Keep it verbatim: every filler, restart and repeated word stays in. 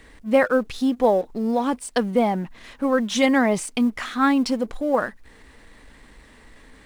There are people, lots of them, who are generous and kind to the poor.